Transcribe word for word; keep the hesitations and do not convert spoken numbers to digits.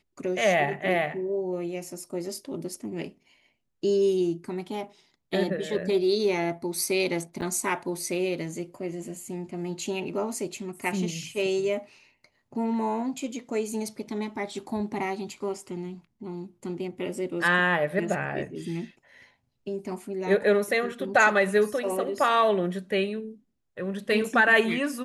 Crochê, É, é. tricô e essas coisas todas também. E como é que é? É, Aham. bijuteria, pulseiras, trançar pulseiras e coisas assim também tinha, igual você, tinha uma caixa Sim, sim. cheia com um monte de coisinhas, porque também a parte de comprar a gente gosta, né? Então, também é prazeroso Ah, é comprar as verdade. coisas, né? Então fui lá, Eu, eu não comprei sei onde um tu tá, monte de mas eu tô em São acessórios Paulo, onde tem o, onde tem em o São Paulo. paraíso